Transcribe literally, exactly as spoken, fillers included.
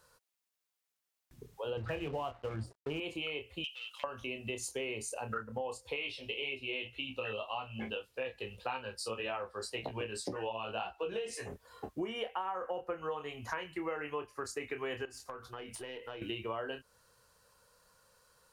Well, I'll tell you what, there's eighty-eight people currently in this space, and they're the most patient eighty-eight people on the fucking planet, so they are, for sticking with us through all that. But listen, we are up and running. Thank you very much for sticking with us for tonight's Late Night League of Ireland.